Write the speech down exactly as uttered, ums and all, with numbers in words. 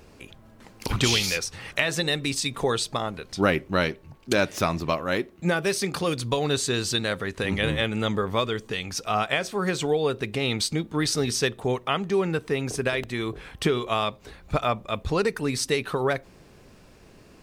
doing this as an N B C correspondent. Right, right. That sounds about right. Now, this includes bonuses and everything, mm-hmm. and, and a number of other things. Uh, as for his role at the game, Snoop recently said, quote, I'm doing the things that I do to uh, p- uh, politically stay correct